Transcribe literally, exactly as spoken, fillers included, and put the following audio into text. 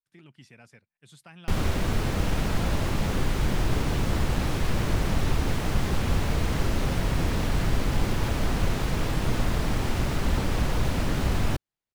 lo quisiera hacer. Eso está en la...